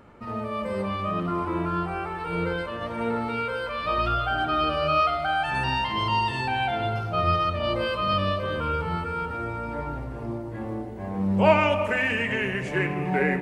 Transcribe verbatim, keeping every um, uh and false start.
Oh, krieg ich in dem